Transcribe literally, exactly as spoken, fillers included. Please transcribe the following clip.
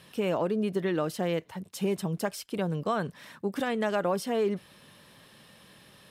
이렇게 어린이들을 러시아에 재정착시키려는 건 우크라이나가 러시아의 일